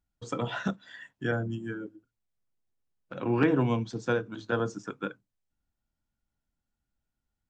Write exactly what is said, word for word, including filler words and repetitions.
بصراحة. يعني وغيره من المسلسلات، مش ده بس صدقني.